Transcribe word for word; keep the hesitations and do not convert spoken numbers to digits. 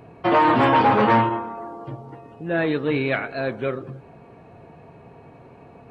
لا يضيع أجر